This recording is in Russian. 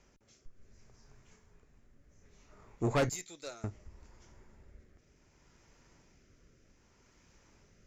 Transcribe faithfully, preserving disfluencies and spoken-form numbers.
уходи туда